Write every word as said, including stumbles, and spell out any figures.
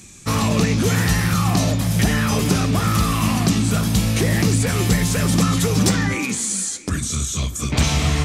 Holy Grail held the bombs. Kings and bishops bow to grace. Princess of the dawn.